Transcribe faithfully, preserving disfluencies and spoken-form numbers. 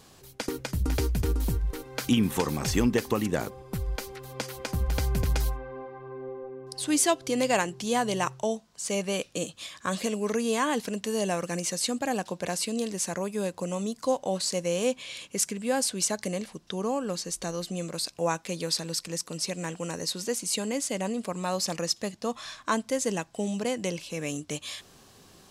Información de actualidad. Suiza obtiene garantía de la O C D E. Ángel Gurría, al frente de la Organización para la Cooperación y el Desarrollo Económico, O C D E, escribió a Suiza que en el futuro los Estados miembros o aquellos a los que les concierna alguna de sus decisiones serán informados al respecto antes de la cumbre del G veinte.